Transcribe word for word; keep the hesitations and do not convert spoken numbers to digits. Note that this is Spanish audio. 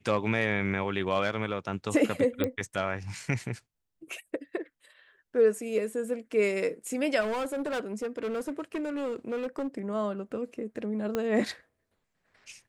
Dog me, me obligó a vérmelo tantos Sí. capítulos que estaba ahí. Pero sí, ese es el que sí me llamó bastante la atención, pero no sé por qué no lo, no lo he continuado, lo tengo que terminar de ver.